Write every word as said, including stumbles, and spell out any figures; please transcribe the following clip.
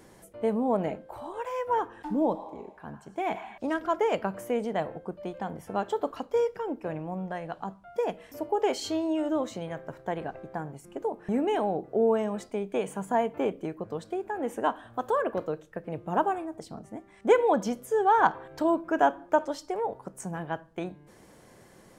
でもうねこれはもうっていう感じで田舎で学生時代を送っていたんですが、ちょっと家庭環境に問題があって、そこで親友同士になったふたりがいたんですけど、夢を応援をしていて支えてっていうことをしていたんですが、まあ、とあることをきっかけにバラバラになってしまうんですね。でも実は遠くだったとしてもこうつながっていって